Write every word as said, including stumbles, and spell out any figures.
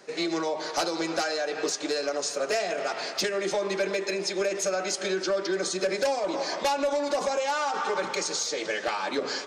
servivano ad aumentare le aree boschive della nostra terra, c'erano i fondi per mettere in sicurezza dal rischio idrogeologico i nostri territori, ma hanno voluto fare altro, perché se sei precario